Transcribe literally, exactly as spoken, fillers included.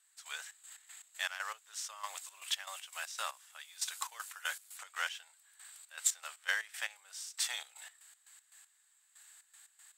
with, and I wrote this song with a little challenge to myself. I used a chord progression that's in a very famous tune.